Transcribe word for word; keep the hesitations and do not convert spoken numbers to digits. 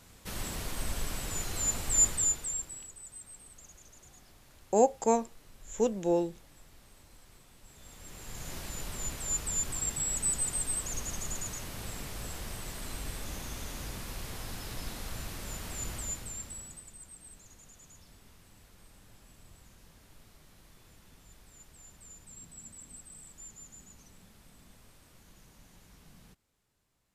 окко футбол